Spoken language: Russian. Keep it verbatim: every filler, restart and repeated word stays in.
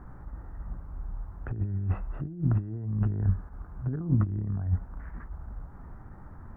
перевести деньги любимой.